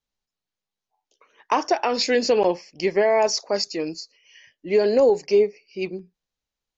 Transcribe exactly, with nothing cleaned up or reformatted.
After answering some of Guevara's questions, Leonov gave him